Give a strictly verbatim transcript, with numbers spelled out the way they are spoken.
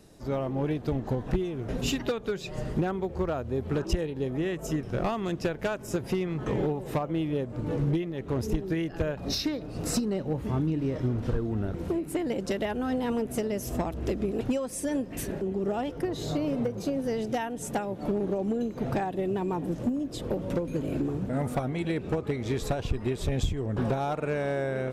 A murit un copil și totuși ne-am bucurat de plăcerile vieții. Am încercat să fim o familie bine constituită. Ce ține o familie împreună? Înțelegerea. Noi ne-am înțeles foarte bine. Eu sunt unguroică și de cincizeci de ani stau cu un român cu care n-am avut nici o problemă. În familie pot exista și disensiuni, dar